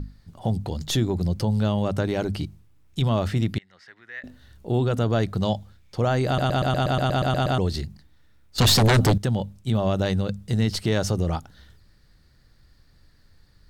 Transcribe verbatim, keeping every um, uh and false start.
香港、中国の東岸を渡り歩き、今はフィリピンのセブで大型バイクのトライアン老人、そして何といっても今話題の エヌエイチケー 朝ドラ